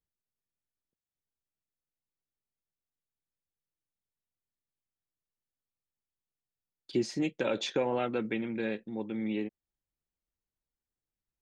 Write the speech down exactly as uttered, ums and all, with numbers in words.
Kesinlikle açık havalarda benim de modum